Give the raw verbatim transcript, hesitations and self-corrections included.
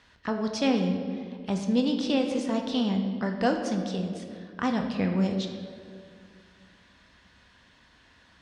I will tell you, as many kids as I can, or goats and kids, I don't care which.